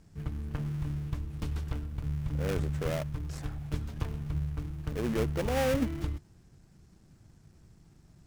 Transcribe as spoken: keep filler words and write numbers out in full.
There's a trap. Here we go. Come on.